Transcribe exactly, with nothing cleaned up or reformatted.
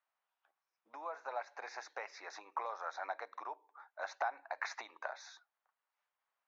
Dues de les tres espècies incloses en aquest grup estan extintes.